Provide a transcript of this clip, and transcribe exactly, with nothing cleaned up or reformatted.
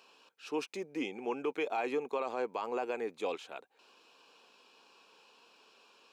ষষ্ঠীর দিন মণ্ডপে আয়োজন করা হয় বাংলা গানের জলসার।